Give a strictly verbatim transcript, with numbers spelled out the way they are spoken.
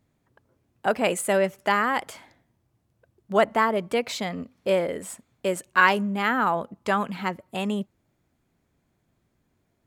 Okay, so if that, what that addiction is, is I now don't have any